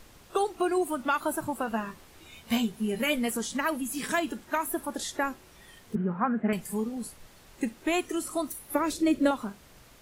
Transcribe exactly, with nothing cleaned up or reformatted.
kumpen auf und machen sich auf den Weg. Beide rennen so schnell wie sie können durch die Gassen der Stadt. Der Johannes rennt voraus. Der Petrus kommt fast nicht nach.